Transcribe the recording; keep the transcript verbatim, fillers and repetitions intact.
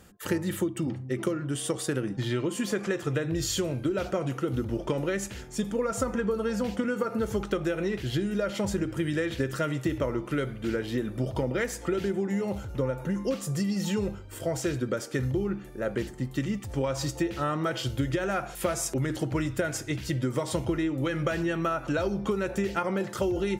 Freddy Fautou, école de sorcellerie. J'ai reçu cette lettre d'admission de la part du club de Bourg-en-Bresse, c'est pour la simple et bonne raison que le vingt-neuf octobre dernier, j'ai eu la chance et le privilège d'être invité par le club de la J L Bourg-en-Bresse, club évoluant dans la plus haute division française de basketball, la Betclic Elite, pour assister à un match de gala face aux Metropolitans, équipe de Vincent Collet, Wembanyama, Laou Konaté, Armel Traoré